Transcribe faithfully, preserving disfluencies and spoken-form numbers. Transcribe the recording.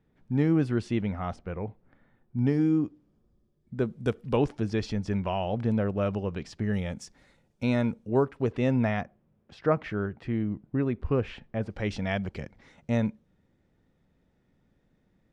New is receiving hospital. New, the, the both physicians involved in their level of experience, and worked within that structure to really push as a patient advocate. And